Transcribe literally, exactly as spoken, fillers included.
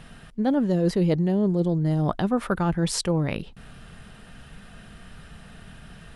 None of those who had known little Nell ever forgot her story.